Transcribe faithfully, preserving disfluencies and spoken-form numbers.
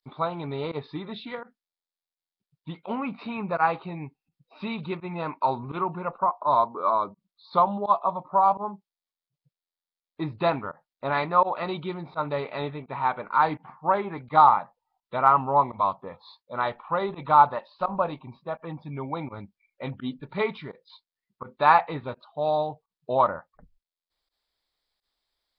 playing in the A F C this year, the only team that I can see giving them a little bit of, pro- uh, uh, somewhat of a problem is Denver. And I know any given Sunday, anything can happen. I pray to God that I'm wrong about this. And I pray to God that somebody can step into New England and beat the Patriots. But that is a tall order.